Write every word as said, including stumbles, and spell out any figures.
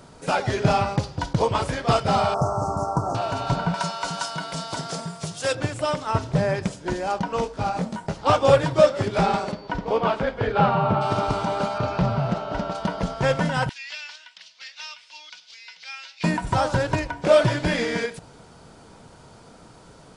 Sagila, Omasi Bata. Shebi some have heads, they have no cars. Abori Gokila, Omasi Bila. Maybe at the end, we have food, we can eat. Sasheni, don't leave it.